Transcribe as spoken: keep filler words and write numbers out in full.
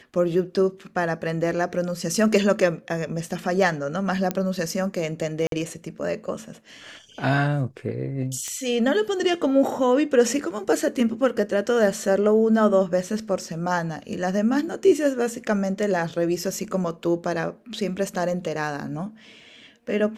por YouTube para aprender la pronunciación, que es lo que eh, me está fallando, ¿no? Más la pronunciación que entender y ese tipo de cosas. Ah, ok. Sí, no lo pondría como un hobby, pero sí como un pasatiempo porque trato de hacerlo una o dos veces por semana. Y las demás noticias básicamente las reviso así como tú para siempre estar enterada, ¿no? Pero